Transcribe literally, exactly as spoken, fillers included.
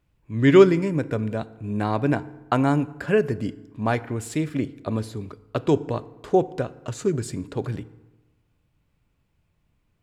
ꯃꯤꯔꯣꯜꯂꯤꯉꯩ ꯃꯇꯝꯗ ꯅꯥꯕꯅ ꯑꯉꯥꯡ ꯈꯔꯗꯗꯤ ꯃꯥꯏꯀ꯭ꯔꯣꯁꯦꯐꯂꯤ ꯑꯃꯁꯨꯡ ꯑꯇꯣꯞꯄ ꯊꯣꯞꯇ ꯑꯁꯣꯏꯕꯁꯤꯡ ꯊꯣꯛꯍꯜꯂꯤ꯫